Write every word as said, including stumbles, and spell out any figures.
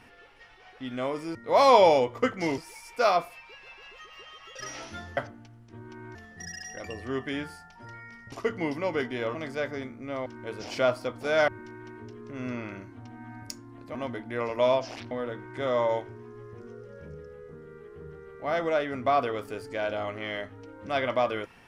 He knows it. Whoa! Quick move stuff! Got those rupees. Quick move, no big deal. I don't exactly know. There's a chest up there. Hmm. I don't know, big deal at all. Where to go? Why would I even bother with this guy down here? I'm not gonna bother with.